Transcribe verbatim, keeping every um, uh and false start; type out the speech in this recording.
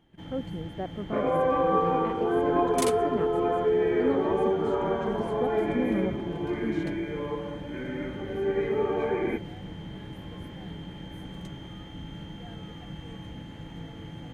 proteins that provide scaffolding at excitatory synapses, and the loss of this structure disrupts neuronal communication.